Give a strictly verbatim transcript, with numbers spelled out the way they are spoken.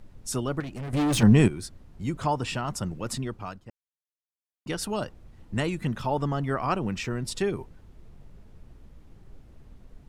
Celebrity interviews or news, you call the shots on what's in your podcast. Guess what? Now you can call them on your auto insurance too.